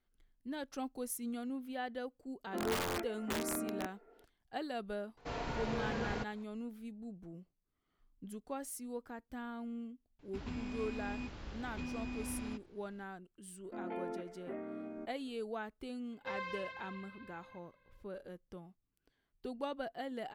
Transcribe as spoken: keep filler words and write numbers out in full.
Ne trɔ̃kosi nyɔnuvi aɖe ku alo te ŋu si la, ele be ƒomea nana nyɔnuvi bubu. Dukɔ siwo katã ŋu wòku ɖo la na trɔ̃kosi wɔna zu agɔdzedze eye woate ŋu ade amegaxɔ ƒe etɔ̃. Togbɔ be ele